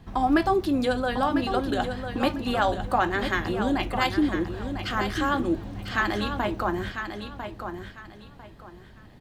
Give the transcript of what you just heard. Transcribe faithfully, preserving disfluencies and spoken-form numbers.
อ๋อไม่ต้องกินเยอะเลยรอบนี้ลดเหลือเม็ดเดียวก่อนอาหารมื้อไหนก็ได้ที่หนูทานข้าวหนูทานอันนี้ไปก่อนอาหารอันนี้ไปก่อนอาหาร